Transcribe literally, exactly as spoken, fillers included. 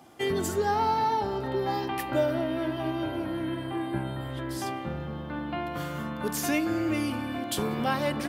Love blackbirds would sing me to my dreams.